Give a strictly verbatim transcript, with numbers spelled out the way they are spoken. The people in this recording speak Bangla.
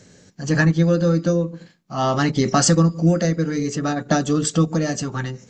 যেখানে কি বলতো হয়তো আহ মানে কি পাশে কোনো কুয়ো টাইপের হয়ে গেছে বা একটা জল স্টক করে আছে ওখানে,